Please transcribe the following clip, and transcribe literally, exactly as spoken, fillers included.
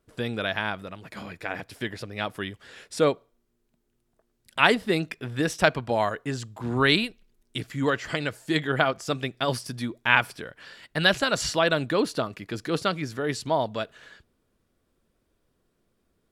thing that I have that I'm like, oh, I gotta have to figure something out for you. So I think this type of bar is great if you are trying to figure out something else to do after. And that's not a slight on Ghost Donkey, because Ghost Donkey is very small, but